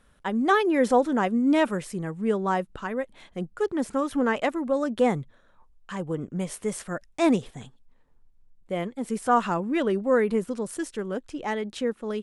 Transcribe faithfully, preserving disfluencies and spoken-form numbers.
I'm nine years old and I've never seen a real live pirate, and goodness knows when I ever will again. I wouldn't miss this for anything." Then, as he saw how really worried his little sister looked, he added cheerfully,